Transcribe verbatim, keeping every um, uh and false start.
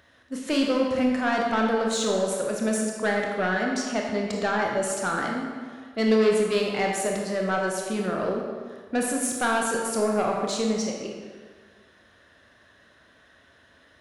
The feeble, pink-eyed bundle of shawls that was Missus Gradgrind, happening to die at this time, and Louisa being absent at her mother's funeral, Missus Sparsit saw her opportunity.